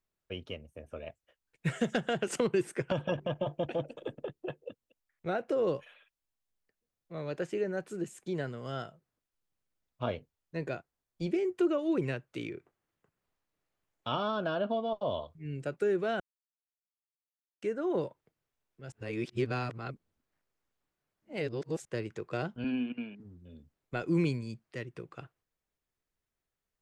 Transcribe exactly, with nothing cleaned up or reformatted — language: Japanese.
意見ですね、それ。そうですか。まあ、あと、まあ、私が夏で好きなのは、はい。なんか、イベントが多いなっていう。ああ、なるほど。うん、例えば、けど、まあ、そういうば、まあ、えー、ロスしたりとか、うんうんうんうん。まあ、海に行ったりとか、